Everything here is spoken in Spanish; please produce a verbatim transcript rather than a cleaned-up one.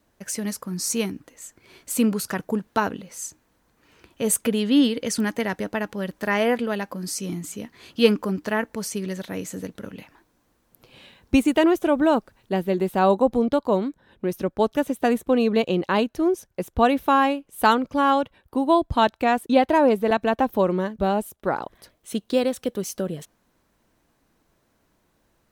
acciones conscientes, sin buscar culpables. Escribir es una terapia para poder traerlo a la conciencia y encontrar posibles raíces del problema. Visita nuestro blog, las del desahogo punto com. Nuestro podcast está disponible en iTunes, Spotify, SoundCloud, Google Podcasts y a través de la plataforma Buzzsprout. Si quieres que tu historia